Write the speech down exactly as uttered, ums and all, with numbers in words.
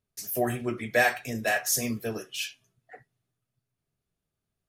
before he would be back in that same village.